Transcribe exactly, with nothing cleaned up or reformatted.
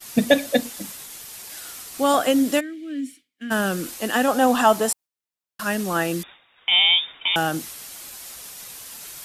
Well, and there was, um, and I don't know how this timeline um,